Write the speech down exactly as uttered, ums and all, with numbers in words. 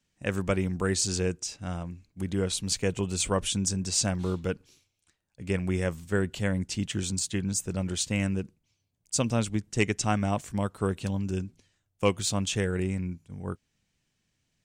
everybody embraces it. Um, we do have some schedule disruptions in December, but again, we have very caring teachers and students that understand that sometimes we take a time out from our curriculum to focus on charity and work.